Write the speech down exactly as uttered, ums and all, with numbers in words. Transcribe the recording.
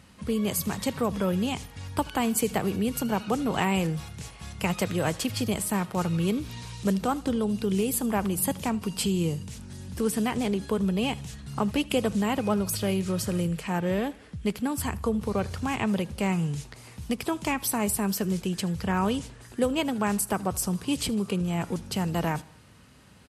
ពីអ្នកស្ម័គ្រចិត្តរាប់រយនាក់តុបតែងសេតវិមានសម្រាប់បុណ្យណូអែលការចាប់យកអាជីពជាអ្នកសារព័ត៌មានមិនទាន់ទូលំទូលាយសម្រាប់និស្សិតកម្ពុជាទស្សនៈអ្នកនិពន្ធម្នាក់អំពីកេរដំណែលរបស់លោកស្រី Rosalynn Carter នៅក្នុងសហគមន៍ពលរដ្ឋខ្មែរអាមេរិកកាំងនៅក្នុងការផ្សាយសាមសិបនាទីចុងក្រោយលោកអ្នកនឹងបានស្ដាប់បទសម្ភាសន៍ជាមួយកញ្ញាអ៊ុតចាន់ដារ៉ាប់